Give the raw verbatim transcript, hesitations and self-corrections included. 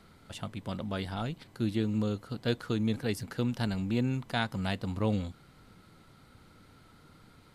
ชาวปีปอนใบหายคือยังเมื่อได้เคยมีใครสังคมทางหนังเมียนกากำนายตำรง